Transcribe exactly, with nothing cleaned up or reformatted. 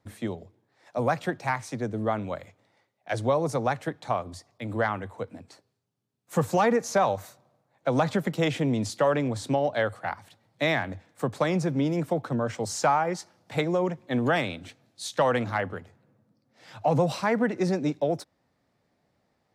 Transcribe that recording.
fuel, electric taxi to the runway, as well as electric tugs and ground equipment. For flight itself, electrification means starting with small aircraft, and for planes of meaningful commercial size, payload, and range, starting hybrid. Although hybrid isn't the ultimate